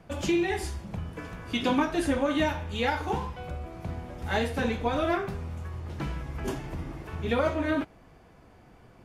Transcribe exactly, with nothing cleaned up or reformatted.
chiles, jitomate, cebolla y ajo a esta licuadora y le voy a poner un